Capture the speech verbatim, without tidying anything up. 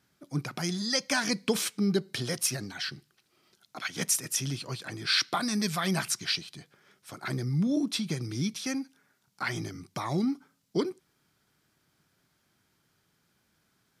und dabei leckere, duftende Plätzchen naschen. Aber jetzt erzähle ich euch eine spannende Weihnachtsgeschichte von einem mutigen Mädchen, einem Baum und